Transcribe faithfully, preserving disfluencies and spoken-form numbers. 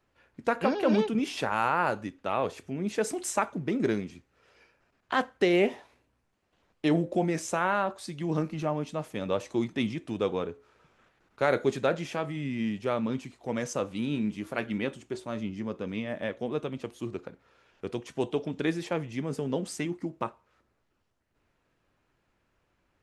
E tá, acaba que é Uhum. muito nichado e tal, tipo, uma encheção de saco bem grande. Até eu começar a conseguir o ranking diamante na Fenda. Acho que eu entendi tudo agora. Cara, a quantidade de chave diamante que começa a vir, de fragmento de personagem Dima também é, é completamente absurda, cara. Eu tô, tipo, eu tô com treze chave Dimas, eu não sei o que upar.